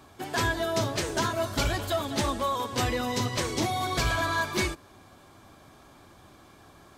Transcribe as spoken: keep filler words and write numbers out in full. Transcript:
तारो तारो खर्चो मोगो पड़्यो।